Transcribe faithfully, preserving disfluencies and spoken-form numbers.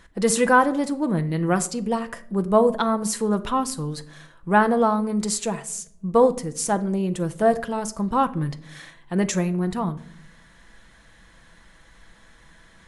A disregarded little woman in rusty black, with both arms full of parcels, ran along in distress, bolted suddenly into a third-class compartment, and the train went on.